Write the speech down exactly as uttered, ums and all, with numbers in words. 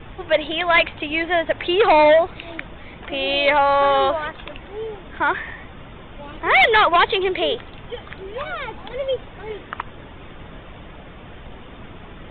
But he likes to use it as a pee hole. Pee hole. Huh? I am not watching him pee. Yeah, it's gonna be free.